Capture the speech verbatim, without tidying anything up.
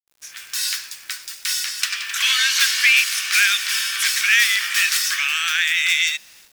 Cause it beats them to claim his pride.